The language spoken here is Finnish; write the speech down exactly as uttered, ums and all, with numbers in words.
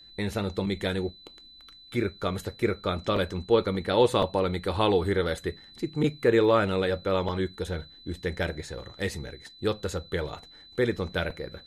En sano, että on mikään niin kirkkaammista kirkkaan talentti, mutta poika, mikä osaa paljon, mikä haluaa hirveästi, sitten Mikkelin lainalle ja pelaamaan ykkösen yhteen kärkiseuraan esimerkiksi, jotta sä pelaat. Pelit on tärkeitä.